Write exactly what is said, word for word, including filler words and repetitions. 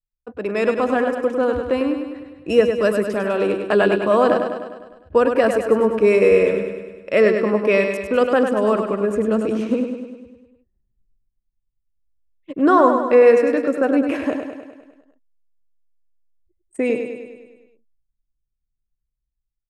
Primero pasar las fuerzas del sartén y después echarlo a, li a la licuadora, porque así como que, el, como que explota el sabor, por decirlo así. No, eh, soy de Costa Rica. Sí.